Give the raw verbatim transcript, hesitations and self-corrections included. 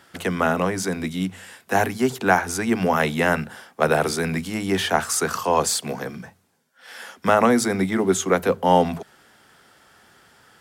که معنای زندگی در یک لحظه معین و در زندگی یک شخص خاص مهمه. معنای زندگی رو به صورت عام